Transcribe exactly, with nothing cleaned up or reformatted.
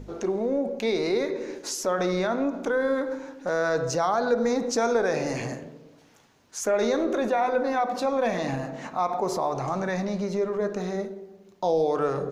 शत्रुओं के षड्यंत्र जाल में चल रहे हैं। षड्यंत्र जाल में आप चल रहे हैं, आपको सावधान रहने की जरूरत है और